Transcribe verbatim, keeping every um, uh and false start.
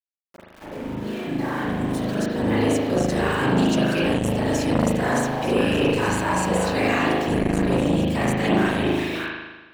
Los canales postali indican que la instalación de estas plásticas es real, que es verídica, está en